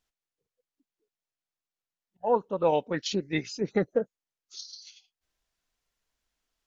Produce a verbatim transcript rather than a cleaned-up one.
Molto dopo il C D, sì.